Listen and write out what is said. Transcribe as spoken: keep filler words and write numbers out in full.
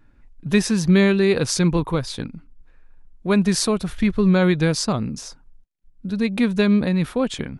This is merely a simple question. When these sort of people marry their sons, do they give them any fortune?